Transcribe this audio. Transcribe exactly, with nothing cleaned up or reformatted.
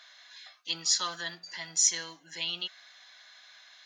in southern Pennsylvania.